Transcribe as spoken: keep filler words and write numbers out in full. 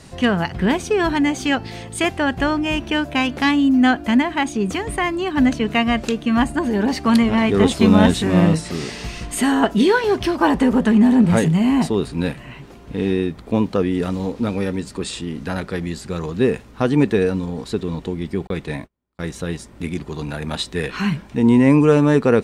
今日は詳しいお話を瀬戸陶芸協会会員の棚橋淳さんにお話を伺っていきます。どうぞよろしくお願いいたします。よろしくお願いします。さあいよいよ今日からということになるんですね。はい、そうですね、えー、今度あの名古屋三越七階美術画廊で初めてあの瀬戸の陶芸協会展開催できることになりまして、はい、でにねんぐらい前から